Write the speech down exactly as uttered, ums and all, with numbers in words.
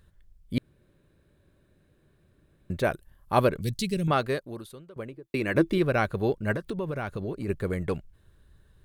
என்றால் அவர் வெற்றிகரமாக ஒரு சொந்த வணிகத்தை நடத்தியவராகவோ நடத்துபவராகவோ இருக்க வேண்டும்.